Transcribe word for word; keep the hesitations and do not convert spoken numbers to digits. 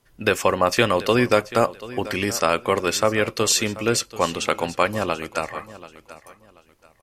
De formación autodidacta, utiliza acordes abiertos simples cuando se acompaña a la guitarra.